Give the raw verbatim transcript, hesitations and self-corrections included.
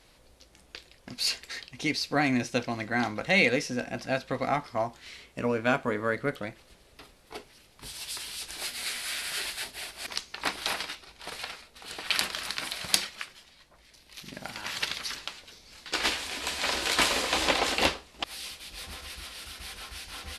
Oops. I keep spraying this stuff on the ground, but hey, at least it's isopropyl alcohol. It'll evaporate very quickly.